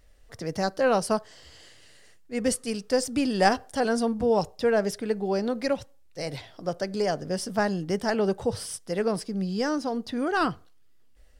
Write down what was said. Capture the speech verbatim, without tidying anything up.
aktiviteter da, så vi bestilte oss billett til en sånn båttur der vi skulle gå i noen grotter, og dette gleder vi oss veldig til, og det koster ganske mye en sånn tur da.